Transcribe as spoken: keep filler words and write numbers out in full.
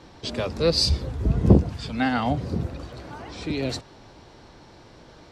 Just got this. So now she has